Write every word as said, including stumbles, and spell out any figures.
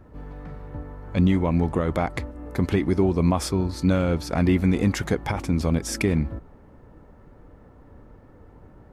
A new one will grow back, complete with all the muscles, nerves, and even the intricate patterns on its skin.